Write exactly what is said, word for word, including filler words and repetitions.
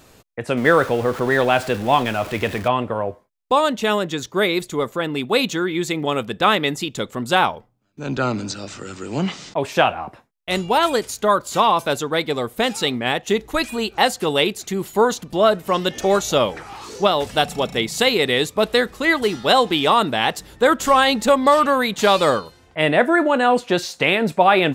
It's a miracle her career lasted long enough to get to Gone Girl. Bond challenges Graves to a friendly wager using one of the diamonds he took from Zhao. Then diamonds out for everyone. Oh, shut up. And while it starts off as a regular fencing match, it quickly escalates to first blood from the torso. Well, that's what they say it is, but they're clearly well beyond that. They're trying to murder each other. And everyone else just stands by and